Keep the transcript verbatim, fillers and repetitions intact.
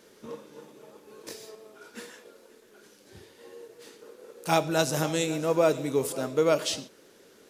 قبل از همه اینا باید میگفتم ببخشید